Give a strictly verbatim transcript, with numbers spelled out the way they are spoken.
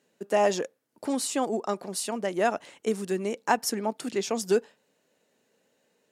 sabotage conscient ou inconscient d'ailleurs, et vous donner absolument toutes les chances de